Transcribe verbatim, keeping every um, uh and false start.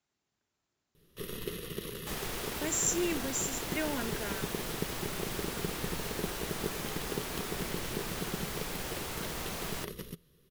Спасибо, сестренка.